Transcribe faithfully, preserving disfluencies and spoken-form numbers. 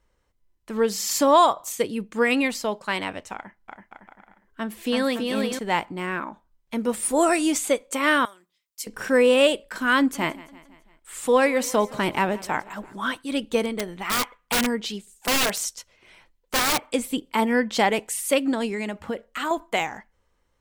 the results that you bring your soul client avatar. I'm feeling, I'm feeling into that now. And before you sit down to create content for your soul client avatar, I want you to get into that energy first. That is the energetic signal you're going to put out there.